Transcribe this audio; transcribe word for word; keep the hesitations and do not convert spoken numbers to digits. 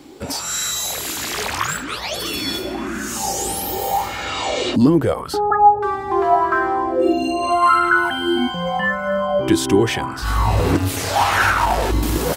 Logos. Distortions.